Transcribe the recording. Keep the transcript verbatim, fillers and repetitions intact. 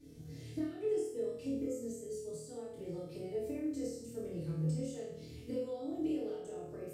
Now, under this bill, key businesses will still have to be located a fair distance from any competition. They will only be allowed to operate